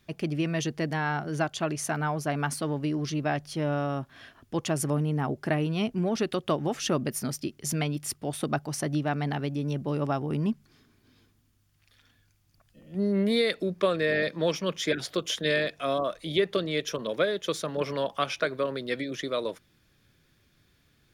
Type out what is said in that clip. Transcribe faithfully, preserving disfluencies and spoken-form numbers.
Keď vieme, že teda začali sa naozaj masovo využívať počas vojny na Ukrajine, môže toto vo všeobecnosti zmeniť spôsob, ako sa dívame na vedenie bojov a vojny? Nie úplne, možno čiastočne. Je to niečo nové, čo sa možno až tak veľmi nevyužívalo v